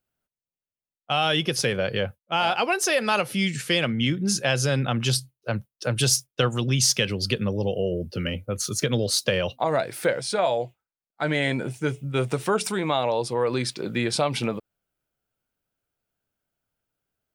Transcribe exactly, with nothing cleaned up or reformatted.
Uh, you could say that, yeah. Uh, I wouldn't say I'm not a huge fan of mutants, as in I'm just, I'm, I'm just their release schedule's getting a little old to me. That's it's getting a little stale. All right, fair. So, I mean, the the, the first three models, or at least the assumption of